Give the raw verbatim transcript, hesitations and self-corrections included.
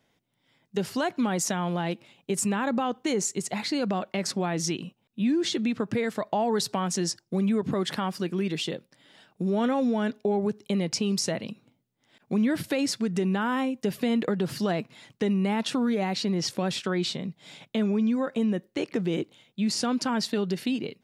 Deflect might sound like it's not about this, it's actually about X Y Z. You should be prepared for all responses when you approach conflict leadership, one-on-one or within a team setting. When you're faced with deny, defend, or deflect, the natural reaction is frustration. And when you are in the thick of it, you sometimes feel defeated.